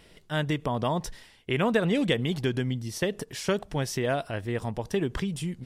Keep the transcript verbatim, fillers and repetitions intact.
indépendante. Et l'an dernier, au Gamic de deux mille dix-sept, choc point c a avait remporté le prix du